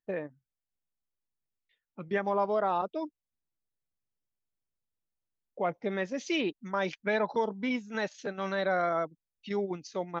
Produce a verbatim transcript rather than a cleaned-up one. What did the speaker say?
Sì. Abbiamo lavorato qualche mese, sì, ma il vero core business non era più, insomma,